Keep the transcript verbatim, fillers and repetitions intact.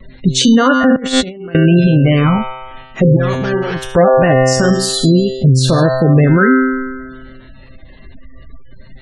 Did she not understand my meaning now? Had not my words brought back some sweet and sorrowful memory?